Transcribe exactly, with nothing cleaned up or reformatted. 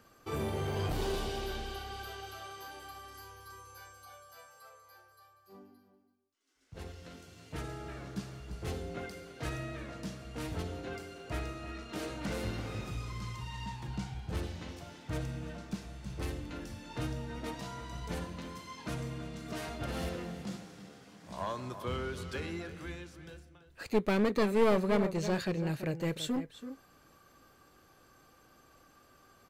Χτυπάμε τα δύο αυγά με τη ζάχαρη να φρατέψουν.